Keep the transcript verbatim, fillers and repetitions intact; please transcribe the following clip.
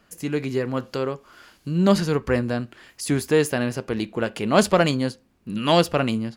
estilo de Guillermo del Toro, no se sorprendan si ustedes están en esa película que no es para niños, no es para niños,